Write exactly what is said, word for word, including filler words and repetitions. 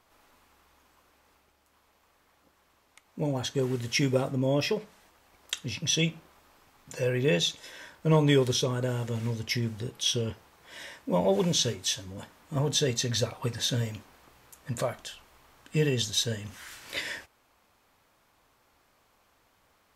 Well, let's go with the tube out the Marshall. As you can see, there it is. And on the other side I have another tube that's, uh, well, I wouldn't say it's similar. I would say it's exactly the same. In fact, it is the same.